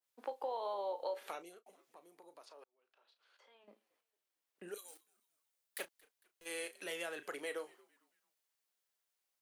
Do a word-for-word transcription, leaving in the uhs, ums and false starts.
un poco off. Para mí, para mí un poco pasado de vueltas. Sí. Luego, creo que la idea del primero